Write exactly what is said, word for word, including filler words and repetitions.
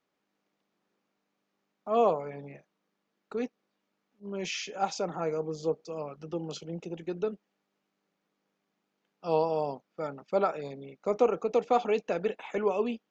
اه يعني الكويت مش احسن حاجة بالظبط، اه ضد المصريين كتير جدا. اه اه فعلا، فلا يعني قطر قطر فيها حرية تعبير حلوة قوي.